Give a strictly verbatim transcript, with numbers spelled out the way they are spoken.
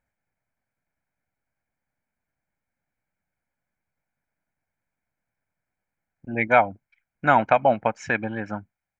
Legal. Não, tá bom, pode ser, beleza.